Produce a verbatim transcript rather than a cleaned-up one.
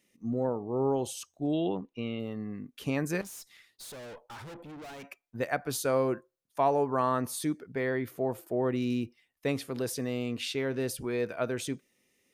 more rural school in Kansas. So I hope you like the episode. Follow Ron, Soup Berry four forty. Thanks for listening. Share this with other soup